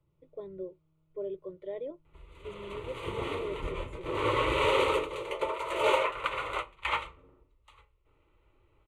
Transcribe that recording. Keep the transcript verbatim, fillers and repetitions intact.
cuando, por el contrario, disminuye su número de oxidación.